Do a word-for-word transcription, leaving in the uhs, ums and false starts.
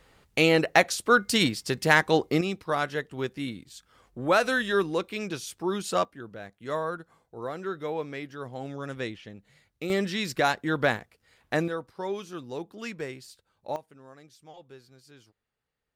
and expertise to tackle any project with ease. Whether you're looking to spruce up your backyard or undergo a major home renovation, Angie's got your back. And their pros are locally based, often running small businesses